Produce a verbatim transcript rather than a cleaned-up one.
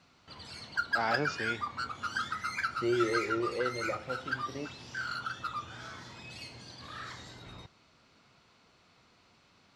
Ah, eso sí. Sí, eh, eh, en el Assassin's Creed.